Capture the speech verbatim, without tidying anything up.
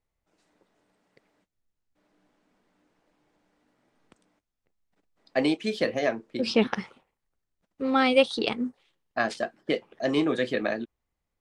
อันนี้พี่เขียนให้ยังพี่โอเคค่ะไม่ได้เขียนอ่าจะเขียนอันนี้หนูจะเขียนไหม